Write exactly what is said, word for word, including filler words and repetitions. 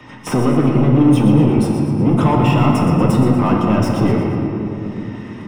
Celebrity interviews or news? You call the shots on What's in Your Podcast queue.